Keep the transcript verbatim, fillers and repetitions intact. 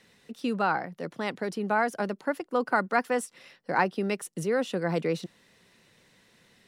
I Q Bar. Their plant protein bars are the perfect low-carb breakfast. Their I Q Mix Zero Sugar Hydration